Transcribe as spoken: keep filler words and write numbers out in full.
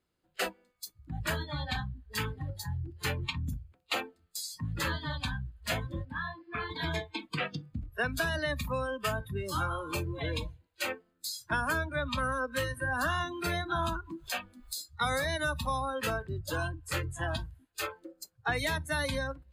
Them belly full but we hungry. A hungry mob is a hungry mob. A rain a fall but the judge it up. A yatta yuck